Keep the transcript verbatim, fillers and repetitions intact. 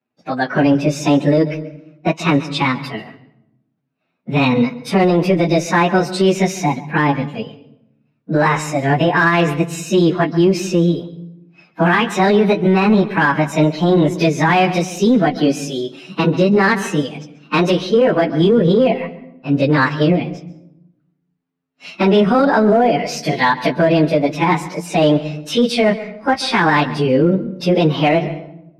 of according to Saint Luke, the tenth chapter. Then, turning to the disciples, Jesus said privately, "Blessed are the eyes that see what you see. For I tell you that many prophets and kings desired to see what you see, and did not see it, and to hear what you hear, and did not hear it." And behold, a lawyer stood up to put him to the test, saying, "Teacher, what shall I do to inherit